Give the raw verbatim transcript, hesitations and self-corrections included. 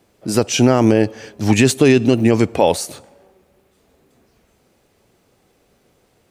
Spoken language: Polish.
zaczynamy dwudziestojednodniowy post.